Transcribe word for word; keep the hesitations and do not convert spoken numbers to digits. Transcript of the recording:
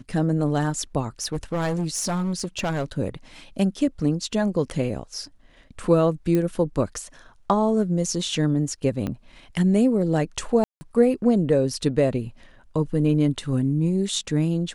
come in the last box with Riley's Songs of Childhood and Kipling's Jungle Tales. Twelve beautiful books, all of Missus Sherman's giving, and they were like twelve great windows to Betty, opening into a new, strange